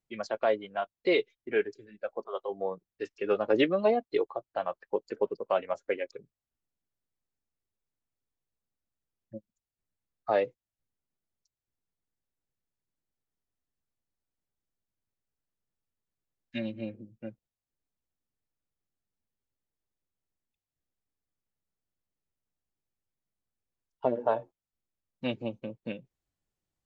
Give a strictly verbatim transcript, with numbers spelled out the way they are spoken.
今社会人になって、いろいろ気づいたことだと思うんですけど、なんか自分がやってよかったなってこってこととかありますか、逆に。うん。はい。うん、うん、うん、うん。はい、はい。うん、うん、うん、うん。